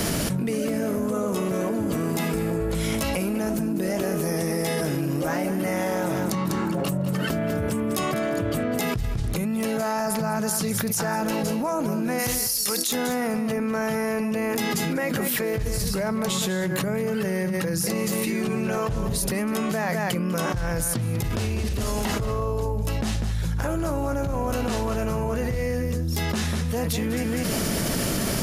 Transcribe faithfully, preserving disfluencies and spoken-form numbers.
be you. Ain't nothing better than right now. In your eyes lie the secrets I don't wanna miss. Put your hand in my hand and make a fist. Grab my shirt, curl your lip as if you know. Staring back in my eyes saying please don't go. I don't know what I know, what I know, what I know what it is that you really